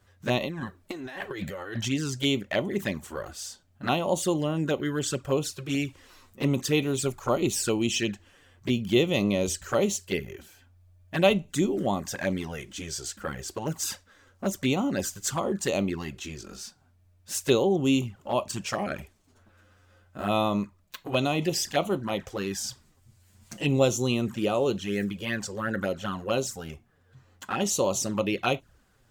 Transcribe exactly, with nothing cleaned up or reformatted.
that in, in that regard, Jesus gave everything for us. And I also learned that we were supposed to be imitators of Christ, so we should be giving as Christ gave. And I do want to emulate Jesus Christ, but let's let's be honest, it's hard to emulate Jesus. Still, we ought to try. Um, when I discovered my place in Wesleyan theology and began to learn about John Wesley, I saw somebody I